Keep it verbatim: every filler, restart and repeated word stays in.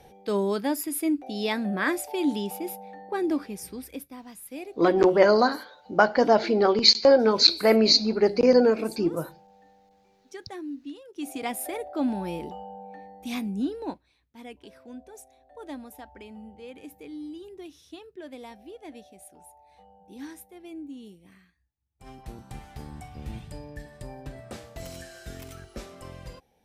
Todos se sentían más felices cuando Jesús estaba cerca. La novel·la va quedar finalista en els Premis Llibreter de Narrativa. Yo también quisiera ser como él. Te animo para que juntos podamos aprender este lindo ejemplo de la vida de Jesús. Dios te bendiga.